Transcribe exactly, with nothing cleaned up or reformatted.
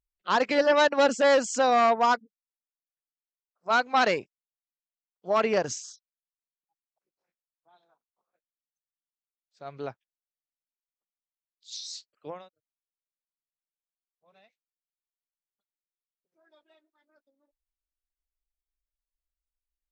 Are के eleven versus वाघ Waghmare warriors. संपला. कोण कोण आहे?